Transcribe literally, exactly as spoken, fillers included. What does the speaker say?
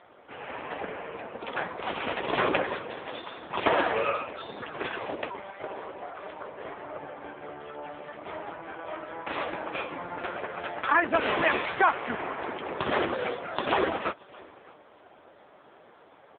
Eyes up there, got you!